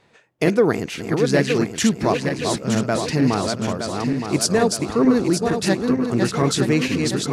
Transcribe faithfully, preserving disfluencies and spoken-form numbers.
and the ranch, which is actually two properties uh, about ten miles apart. It's now permanently protected under conservation.